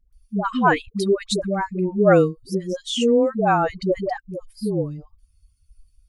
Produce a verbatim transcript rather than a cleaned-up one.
The height to which the bracken grows is a sure guide to the depth of soil.